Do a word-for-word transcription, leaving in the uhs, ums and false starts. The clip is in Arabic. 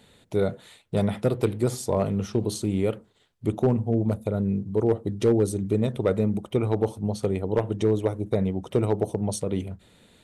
يعني حضرت القصة إنه شو بصير. بيكون هو مثلا بروح بتجوز البنت وبعدين بقتلها وباخذ مصاريها، بروح بتجوز واحدة ثانية بقتلها وباخذ مصاريها.